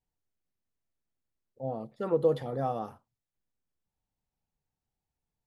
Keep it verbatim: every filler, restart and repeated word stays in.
哦，这么多调料啊！